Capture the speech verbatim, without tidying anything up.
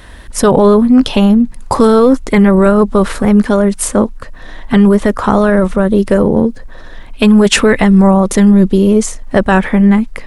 So Olwen came, clothed in a robe of flame-colored silk, and with a collar of ruddy gold, in which were emeralds and rubies, about her neck,